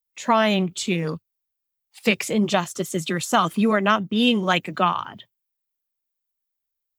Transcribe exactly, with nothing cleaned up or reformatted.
trying to fix injustices yourself. You are not being like God.